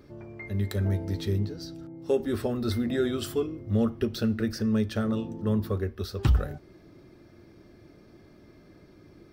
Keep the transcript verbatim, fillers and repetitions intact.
and you can make the changes. Hope you found this video useful. More tips and tricks in my channel. Don't forget to subscribe.